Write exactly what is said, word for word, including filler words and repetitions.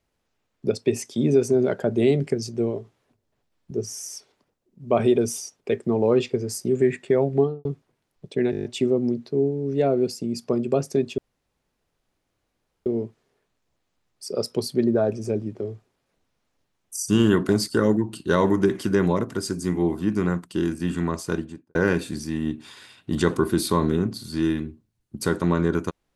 das pesquisas, né, acadêmicas e do, das barreiras tecnológicas, assim, eu vejo que é uma alternativa muito viável, assim, expande bastante o- as possibilidades ali do... Sim, eu penso que é algo que, é algo de- que demora para ser desenvolvido, né? Porque exige uma série de testes e, e de aperfeiçoamentos e, de certa maneira,